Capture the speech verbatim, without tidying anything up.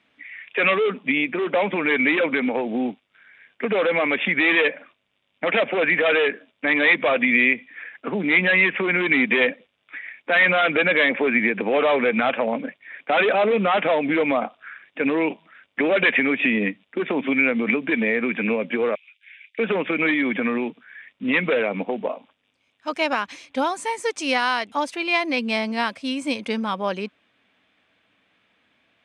ကျွန်တော်တို့ဒီသူတို့တောင်းဆိုတဲ့၄ယောက်တည်းမဟုတ်ဘူးတော်တော်တည်းမှမရှိသေးတဲ့နောက်ထပ်ဖွဲ့စည်းထားတဲ့နိုင်ငံရေးပါတီတွေအခုငြိမ်းချမ်းရေးဆွေးနွေးနေတဲ့တိုင်းသားဒေသခံဖွဲ့စည်းတဲ့သဘောထားကိုလည်းနားထောင်ရမယ်ဒါတွေအားလုံးနားထောင်ပြီးတော့မှကျွန်တော်တို့လိုအပ်တဲ့ထင်လို့ရှိရင်တွဲဆုံဆွေးနွေးနေမျိုးလုပ်တင်တယ်လို့ကျွန်တော်ကပြောတာတွဲဆုံဆွေးနွေးရေးကိုကျွန်တော်တို့ညှင်းပယ်တာမဟုတ်ပါဘူးဟုတ်ကဲ့ပါဒေါအောင်ဆန်းစုကြည်ကဩစတြေးလျနိုင်ငံကခရီးစဉ်အတွင်းမှာပေါ့လေ